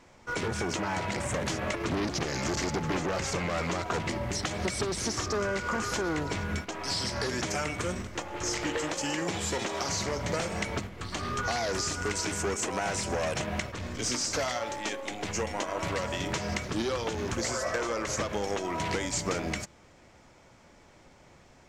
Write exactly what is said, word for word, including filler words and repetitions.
This is my professor. Greetings, this is the big Rastaman Maccabees. This is Sister Kofu. This is Eddie Tanton, speaking to you from Aswad Band. Hi, this is Princely Ford from Aswad. This is Carl Hayton, drummer of Roddy. Yo, this is Errol Flabberhole, bassman.